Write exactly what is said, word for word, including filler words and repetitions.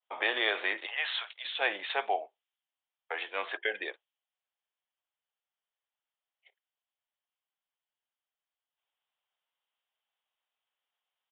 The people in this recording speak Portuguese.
Beleza, isso, isso aí, isso é bom, pra gente não se perder.